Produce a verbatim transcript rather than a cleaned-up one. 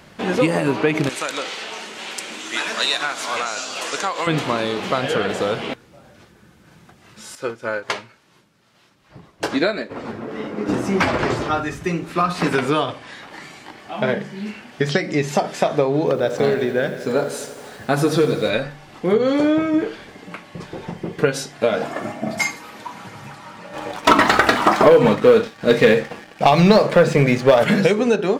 Yeah, there's bacon inside, look. Yeah, oh, nice. Look how orange my banter is though. So tired, man. You done it? You see how this, how this thing flushes as well? Right. It's like it sucks up the water that's already there. So that's that's the toilet there. Woo. Press. Right. Oh my god. Okay. I'm not pressing these buttons. Open the door.